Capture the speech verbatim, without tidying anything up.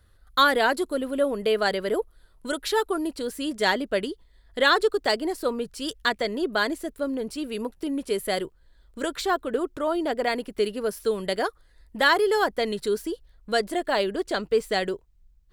ఆ రాజు కొలువులో ఉండేవారెవరో వృక్షాకుణ్ణి చూసి జాలిపడి రాజుకు తగిన సొమ్మిచ్చి అతన్ని బానిసత్వం నుంచి విముక్తుణ్ణి చేశారు వృక్షాకుడు ట్రోయ్ నగరానికి తిరిగి వస్తూ ఉండగా దారిలో అతన్ని చూసి వజ్రకాయుడు చంపేశాడు.